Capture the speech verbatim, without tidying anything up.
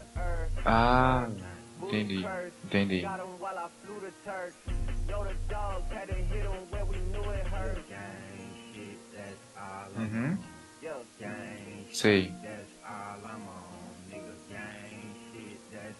Ah, entendi, entendi. Uhum. Sei.